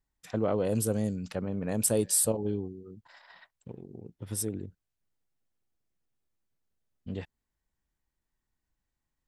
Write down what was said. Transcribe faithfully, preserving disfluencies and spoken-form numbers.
حلوة أوي أيام زمان، كمان من أيام سيد الصاوي و... والتفاصيل دي. دي